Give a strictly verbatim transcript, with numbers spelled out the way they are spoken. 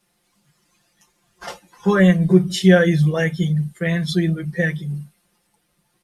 For an good chair is lacking, friends will be packing.